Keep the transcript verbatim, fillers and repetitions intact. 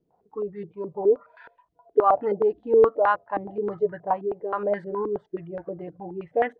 कोई वीडियो हो तो आपने देखी हो तो आप काइंडली मुझे बताइएगा, मैं ज़रूर उस वीडियो को देखूंगी। फ्रेंड्स